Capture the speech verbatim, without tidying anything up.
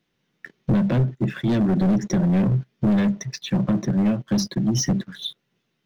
La pâte est friable de l'extérieur, mais la texture intérieure reste lisse et douce.